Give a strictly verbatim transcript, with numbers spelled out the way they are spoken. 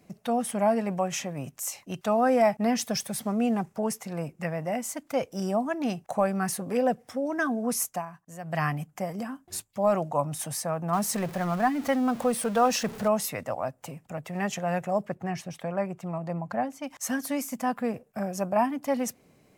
To su radili boljševici. I to je nešto što smo mi napustili devedesete i oni kojima su bile puna usta za branitelja, s porugom su se odnosili prema braniteljima koji su došli prosvjedovati protiv nečega, dakle opet nešto što je legitimno u demokraciji. Sad su isti takvi uh, za branitelji